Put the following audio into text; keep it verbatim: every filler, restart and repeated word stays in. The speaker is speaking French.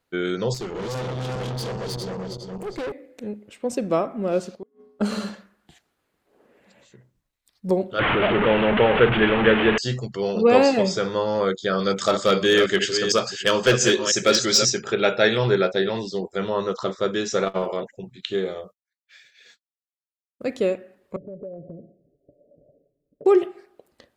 Euh, non, c'est vrai, c'est c'est sympa, c'est sympa, c'est sympa. Ok, ok. Je pensais pas. Ouais, c'est cool. Bon. Ouais, parce que quand on entend en fait les langues asiatiques, on, peut, on pense Ouais. forcément euh, qu'il y a un autre alphabet ou quelque chose comme ça. Et en fait, c'est c'est parce que aussi c'est près de la Thaïlande et la Thaïlande, ils ont vraiment un autre alphabet, ça a l'air euh, compliqué. euh. Ok. Cool.